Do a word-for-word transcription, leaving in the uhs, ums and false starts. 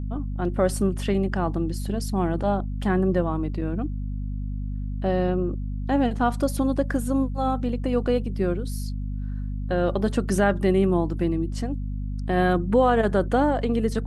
Hani personal training aldım bir süre. Sonra da kendim devam ediyorum. Ee, evet, hafta sonu da kızımla birlikte yogaya gidiyoruz. Ee, o da çok güzel bir deneyim oldu benim için. Ee, bu arada da İngilizce